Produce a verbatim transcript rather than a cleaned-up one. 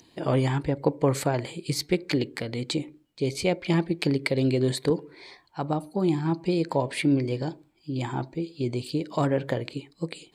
और यहाँ पे आपको प्रोफाइल है, इस पर क्लिक कर दीजिए। जैसे आप यहाँ पे क्लिक करेंगे दोस्तों, अब आपको यहाँ पे एक ऑप्शन मिलेगा, यहाँ पे ये देखिए ऑर्डर करके। ओके,